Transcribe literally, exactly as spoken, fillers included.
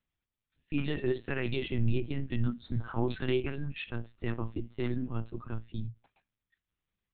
Viele österreichische Medien benutzen Hausregeln statt der offiziellen Orthographie.